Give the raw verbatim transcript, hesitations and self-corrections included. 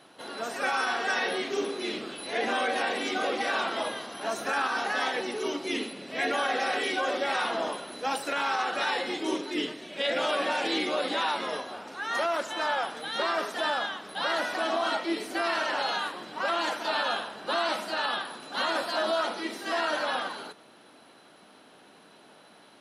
La strada è di tutti e noi la rivogliamo. La strada è di tutti e noi la rivogliamo. La strada è di tutti e noi la rivogliamo. Basta, basta, basta morti in strada. Basta, basta, basta morti in strada.